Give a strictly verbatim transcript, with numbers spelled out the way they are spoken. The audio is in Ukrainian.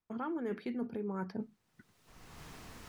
програму необхідно приймати.